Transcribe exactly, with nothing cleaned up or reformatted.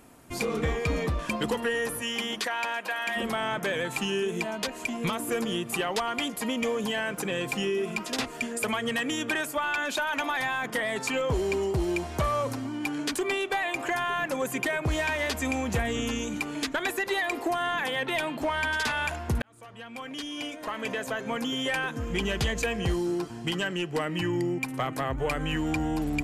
Me kopesi ka dai ma befie masem yeti awa mintimi no hiant na fie samanye na ni breswan sha na maya ka chiro oh to me ben kra no sikemu ya yenti hujai na me se de nkwa ya de nkwa na so bia money kwa me despite money ya binya bian chamiu binya mi boamiu papa boamiu